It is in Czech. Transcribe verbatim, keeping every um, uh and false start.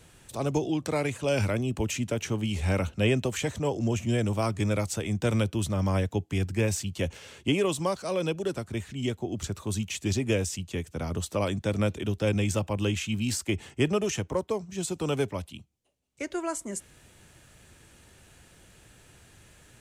A nebo ultrarychlé hraní počítačových her. Nejen to všechno umožňuje nová generace internetu známá jako pět G sítě. Její rozmach ale nebude tak rychlý jako u předchozí čtyři G sítě, která dostala internet i do té nejzapadlejší výsky. Jednoduše proto, že se to nevyplatí. Je to vlastně